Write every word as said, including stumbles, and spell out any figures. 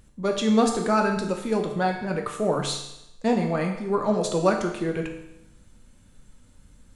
But you must have got into the field of magnetic force. Anyway, you were almost electrocuted.